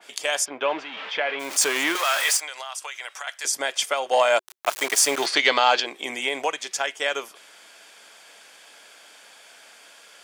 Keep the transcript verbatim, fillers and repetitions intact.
Cass and Domsy chatting to you. Uh, Essendon last week in a practice match fell by, a, I think, a single-figure margin in the end. What did you take out of